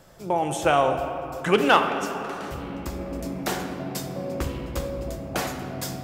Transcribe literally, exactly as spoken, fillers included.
Bombshell, good night.